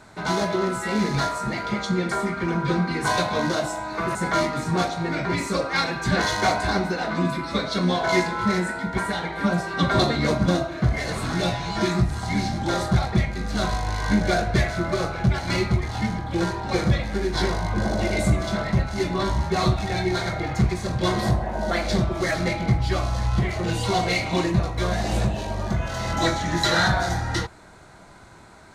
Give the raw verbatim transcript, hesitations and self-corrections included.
I love doing singing nuts. Now catch me, I'm sleeping, I'm dumb, and stuff I lust. It's a game as much, man, I've been so out of touch. About times that I lose the clutch, I'm all ears and plans that keep us out of cuffs. I'm calling your bluff, man, that's enough. Business as usual, stop acting tough. You got back for real, not made for the cubicle. We're back for the jump. Yeah, they see me trying to help you along. Y'all looking at me like I've been taking some bumps. Like choking where I'm making you jump. Came from the slum, ain't holding no guns. What you desire.